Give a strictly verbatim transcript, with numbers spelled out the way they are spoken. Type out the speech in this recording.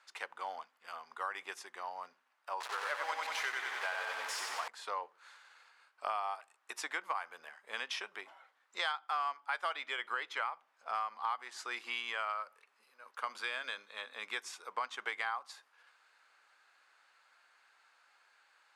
It's kept going. Um, Gardy gets it going. Ellsbury, everyone contributed to that, it seemed like. So uh, it's a good vibe in there, and it should be. Yeah, um, I thought he did a great job. Um, obviously, he uh, you know comes in and, and, and gets a bunch of big outs.